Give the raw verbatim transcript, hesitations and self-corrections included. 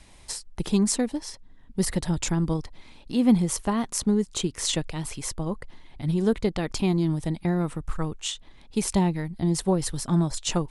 The King's service? Mousqueton trembled. Even his fat, smooth cheeks shook as he spoke, and he looked at D'Artagnan with an air of reproach. He staggered, and his voice was almost choked.